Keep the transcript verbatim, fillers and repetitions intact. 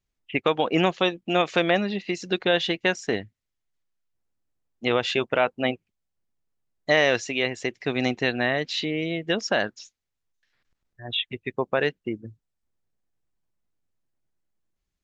Ficou bom. E não foi, não foi menos difícil do que eu achei que ia ser. Eu achei o prato na. in- É, eu segui a receita que eu vi na internet e deu certo. Acho que ficou parecido.